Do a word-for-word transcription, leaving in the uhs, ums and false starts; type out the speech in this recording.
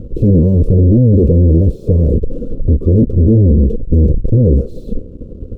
King Arthur wounded on the left side, a great wound and perilous.